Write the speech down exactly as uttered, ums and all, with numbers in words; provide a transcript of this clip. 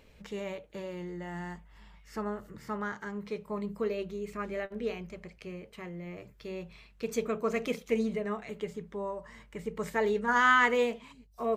che il, insomma, insomma anche con i colleghi insomma, dell'ambiente, perché cioè, le- che, che c'è qualcosa che stride, no? E che si può, che si può salivare o